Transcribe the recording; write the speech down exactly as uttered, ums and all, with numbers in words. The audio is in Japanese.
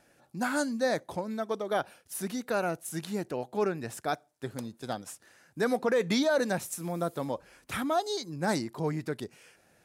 なんでこんなことが次から次へと起こるんですかっていうふうに言ってたんです。でもこれリアルな質問だと思う。たまにない？こういう時。